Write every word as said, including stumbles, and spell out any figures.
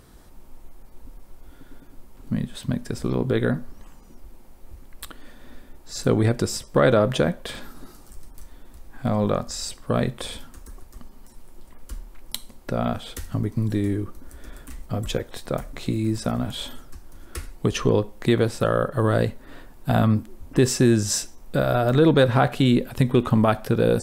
Let me just make this a little bigger. So we have the sprite object, hal.sprite dot, and we can do object.keys on it, which will give us our array. Um, this is uh, a little bit hacky. I think we'll come back to the